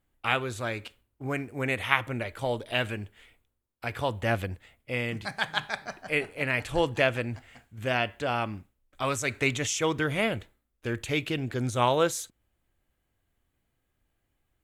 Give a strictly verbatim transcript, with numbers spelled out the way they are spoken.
I was like, when when it happened, I called Evan. I called Devin, and and, and I told Devin that um, I was like, they just showed their hand. They're taking Gonzalez.